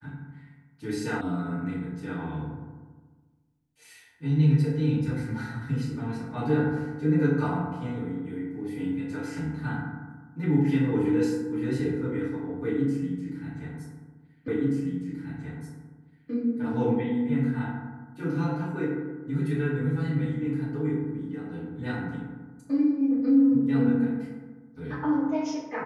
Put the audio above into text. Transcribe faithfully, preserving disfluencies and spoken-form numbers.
就像呃那个叫，哎，那个叫电影叫什么？一时帮我想，哦，对了，就那个港片有一有一部悬疑片叫《神探》，那部片子我觉得我觉得写的特别好，我会一直一直看这样子，会一直一直看这样子。然后每一遍看，就他他会，你会觉得你会发现每一遍看都有不一样的亮点，嗯嗯不一样的嗯，感受。对。哦，但是港